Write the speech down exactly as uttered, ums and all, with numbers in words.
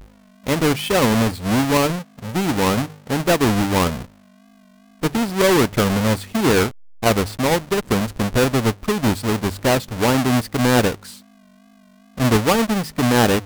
and are shown as U one, V one, and W one. But these lower terminals here have a small difference compared to the previously discussed winding schematics. In the winding schematic,